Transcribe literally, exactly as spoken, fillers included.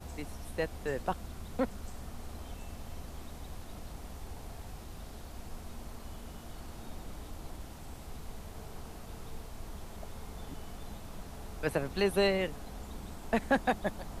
C'est cette partie. Ben, ça fait plaisir.